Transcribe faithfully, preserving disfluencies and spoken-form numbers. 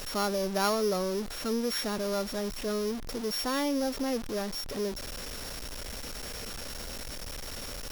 Father, thou alone, from the shadow of thy throne to the sighing of my breast and its